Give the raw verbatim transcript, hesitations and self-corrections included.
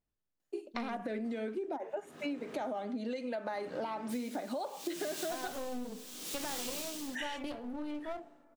À, tớ nhớ cái bài Dusty với cả Hoàng Thùy Linh là bài Làm Gì Phải Hốt. À, ừ. Cái bài đấy giai điệu vui lắm.